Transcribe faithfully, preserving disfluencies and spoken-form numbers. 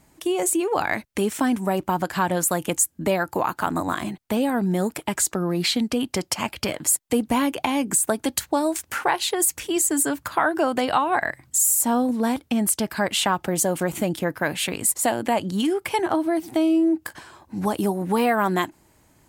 picky as you are. They find ripe avocados like it's their guac on the line. They are milk expiration date detectives. They bag eggs like the twelve precious pieces of cargo they are. So let Instacart shoppers overthink your groceries so that you can overthink what you'll wear on that